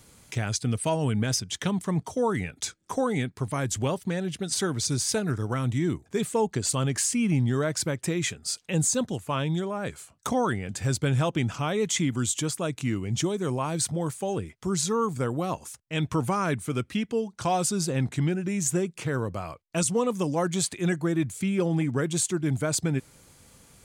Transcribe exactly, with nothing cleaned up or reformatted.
Cast and the following message come from Corient. Corient provides wealth management services centered around you. They focus on exceeding your expectations and simplifying your life. Corient has been helping high achievers just like you enjoy their lives more fully, preserve their wealth, and provide for the people, causes, and communities they care about. As one of the largest integrated fee-only registered investment